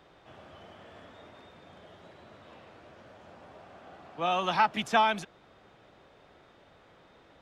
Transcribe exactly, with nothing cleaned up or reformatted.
Well, the happy times...